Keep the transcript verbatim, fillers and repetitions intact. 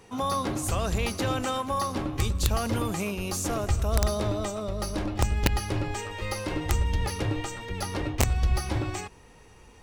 सहे जनम मिछ नुहे सत